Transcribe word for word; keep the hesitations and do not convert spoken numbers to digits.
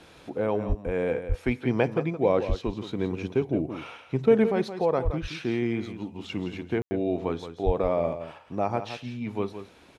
é, um, é feito em metalinguagem sobre o cinema de terror. Então ele vai explorar clichês do, dos filmes de terror, vai explorar narrativas.